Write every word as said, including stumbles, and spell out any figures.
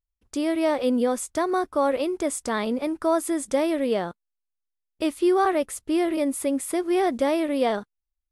bacteria in your stomach or intestine and causes diarrhea. If you are experiencing severe diarrhea,